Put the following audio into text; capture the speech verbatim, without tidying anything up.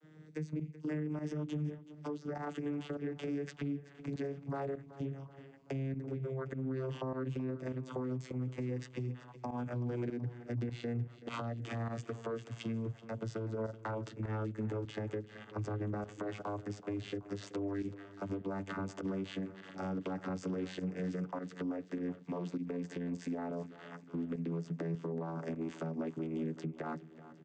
It's me, Larry Mizell Junior, host of the afternoon show here at K X P, D J, writer, you know, and we've been working real hard here at the editorial team at K X P on a limited edition podcast. The first few episodes are out now. You can go check it. I'm talking about Fresh Off the Spaceship, the story of the Black Constellation. Uh, the Black Constellation is an arts collective, mostly based here in Seattle. We've been doing some things for a while, and we felt like we needed to doc